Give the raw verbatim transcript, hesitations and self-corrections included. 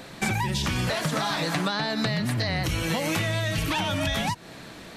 That's right. It's my man Stan. Oh yeah, it's my man.